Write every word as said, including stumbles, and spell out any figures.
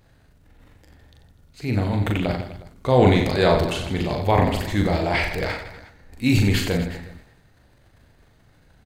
Siinä on kyllä kauniit ajatukset, millä on varmasti hyvä lähteä ihmisten